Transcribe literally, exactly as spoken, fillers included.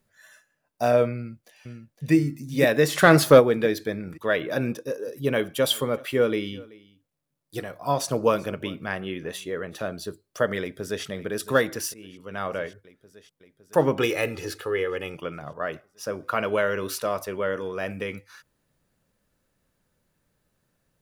Um, the yeah, this transfer window's been great, and uh, you know, just from a purely, you know, Arsenal weren't going to beat Man U this year in terms of Premier League positioning, but it's great to see Ronaldo probably end his career in England now, right? So kind of where it all started, where it all ending.